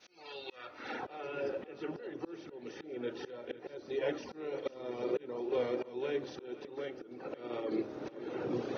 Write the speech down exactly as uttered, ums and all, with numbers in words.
Uh, it's a very versatile machine. It's, uh, it has the extra, uh, you know, uh, legs uh, to lengthen. Um,